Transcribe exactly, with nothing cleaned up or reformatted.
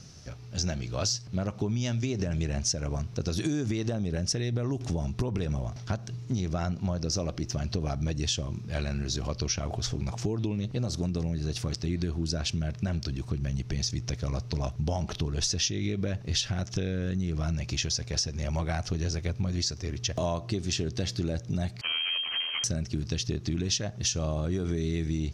Ja, ez nem igaz, mert akkor milyen védelmi rendszere van? Tehát az ő védelmi rendszerében luk van, probléma van. Hát nyilván majd az alapítvány tovább megy, és a ellenőrző hatóságokhoz fognak fordulni. Én azt gondolom, hogy ez egyfajta időhúzás, mert nem tudjuk, hogy mennyi pénzt vittek el attól a banktól összességébe, és hát e, nyilván neki is össze kell szednie magát, hogy ezeket majd visszatérítse. A képviselőtestületnek rendkívül testület ülése, és a jövő évi